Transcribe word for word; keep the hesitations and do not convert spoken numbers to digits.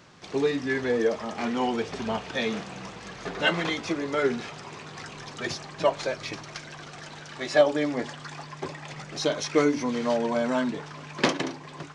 Believe you me, I, I know this to my pain. Then we need to remove this top section. It's held in with a set of screws running all the way around it.